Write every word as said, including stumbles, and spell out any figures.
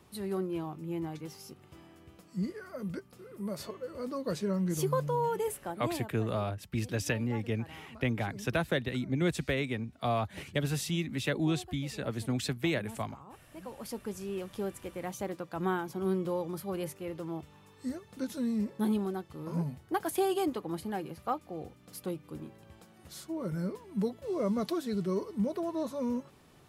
じゅうよにんは見えないですし。いや、まあそれはどうか知らんけど。仕事ですかね. Oksekød og spise lasagne igen dengang. Så der faldt jeg i. Men nu er jeg tilbage igen. Og jeg vil så sige, hvis jeg er ude at spise, og hvis nogen serverer det for mig. なんかお食事を気をつけてらっしゃるとか、まあその運動もそうですけれども。いや別に何もなく、うん、なんか制限とかもしないですか？こうストイックに。そうやね。僕はまあ年いくともともとその